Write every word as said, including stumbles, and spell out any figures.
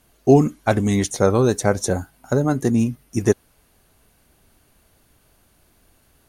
Un administrador de xarxa ha de mantenir i desenvolupar